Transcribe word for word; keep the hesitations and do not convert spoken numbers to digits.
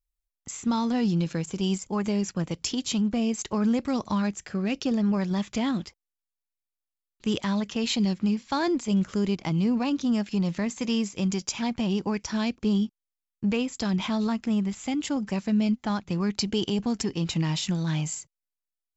Smaller universities or those with a teaching-based or liberal arts curriculum were left out. The allocation of new funds included a new ranking of universities into Type A or Type B, based on how likely the central government thought they were to be able to internationalize.